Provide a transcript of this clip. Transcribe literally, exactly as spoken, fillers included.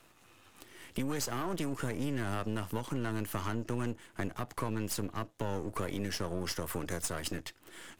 Die U S A und die Ukraine haben nach wochenlangen Verhandlungen ein Abkommen zum Abbau ukrainischer Rohstoffe unterzeichnet.